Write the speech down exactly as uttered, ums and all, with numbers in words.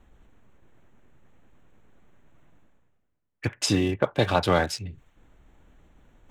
그치. 카페 가줘야지.